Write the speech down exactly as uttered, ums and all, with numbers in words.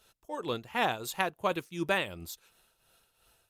Portland has had quite a few bands.